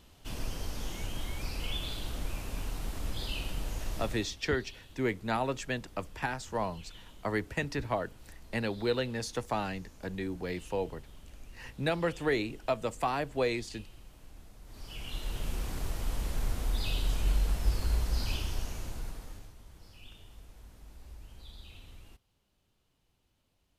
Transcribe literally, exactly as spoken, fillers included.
of his church through acknowledgement of past wrongs, a repentant heart, and a willingness to find a new way forward. Number three of the five ways to